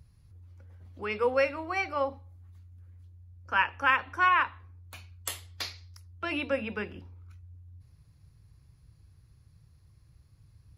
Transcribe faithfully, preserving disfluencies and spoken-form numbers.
Wiggle, wiggle, wiggle. Clap, clap, clap. Boogie, boogie, boogie.